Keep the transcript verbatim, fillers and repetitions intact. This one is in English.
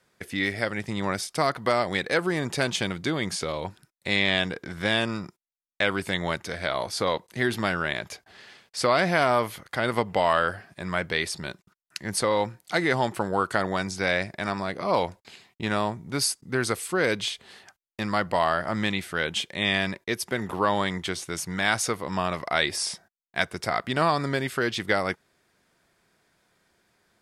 if you have anything you want us to talk about. We had every intention of doing so, and then everything went to hell. So here's my rant. So I have kind of a bar in my basement. And so I get home from work on Wednesday, and I'm like, oh, you know, this there's a fridge in my bar, a mini fridge, and it's been growing just this massive amount of ice at the top. You know how on the mini fridge you've got like